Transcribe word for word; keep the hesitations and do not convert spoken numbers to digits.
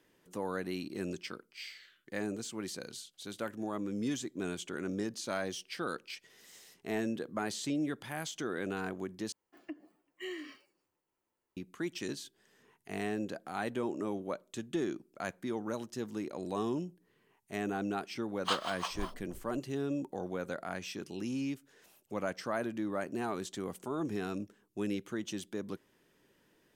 authority in the church. And this is what he says. He says, Doctor Moore, I'm a music minister in a mid-sized church, and my senior pastor and I would dis- he preaches, and I don't know what to do. I feel relatively alone, and I'm not sure whether I should confront him or whether I should leave. What I try to do right now is to affirm him when he preaches biblical.